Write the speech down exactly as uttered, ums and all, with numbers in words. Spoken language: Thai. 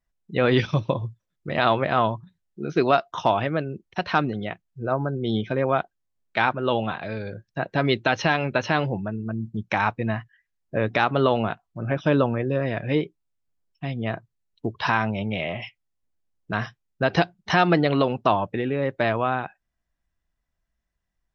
โยโย่ไม่เอาไม่เอารู้สึกว่าขอให้มันถ้าทำอย่างเงี้ยแล้วมันมีเขาเรียกว่ากราฟมันลงอ่ะเออถ้าถ้ามีตาช่างตาช่างผมมันมันมีกราฟด้วยนะเออกราฟมันลงอ่ะมันค่อยๆลงเรื่อยๆอ่ะเฮ้ยถ้าอย่างเงี้ยถูกทางแง่แง่นะแล้วถ้าถ้ามันยังลงต่อไปเรื่อยๆแปลว่า